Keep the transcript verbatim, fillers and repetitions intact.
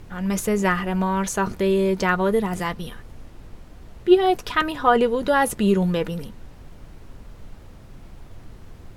آن مثل زهرمار ساخته جواد رضویان. بیایید کمی هالیوود رو از بیرون ببینیم.